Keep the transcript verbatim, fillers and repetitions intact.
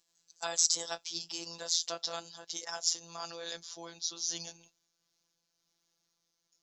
Als Therapie gegen das Stottern hat die Ärztin Manuel empfohlen zu singen.